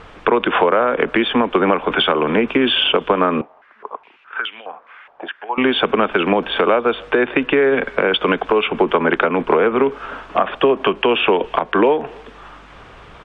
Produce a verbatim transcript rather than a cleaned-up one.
πρώτη φορά επίσημα από τον Δήμαρχο Θεσσαλονίκης, από έναν θεσμό της πόλης, από έναν θεσμό της Ελλάδας, τέθηκε στον εκπρόσωπο του Αμερικανού Προέδρου αυτό το τόσο απλό